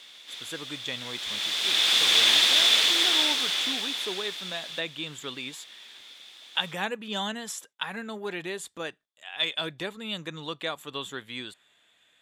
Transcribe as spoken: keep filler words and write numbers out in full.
specifically January twenty-eighth. So we're a little over two weeks away from that, that game's release. I gotta be honest, I don't know what it is, but I, I definitely am gonna look out for those reviews.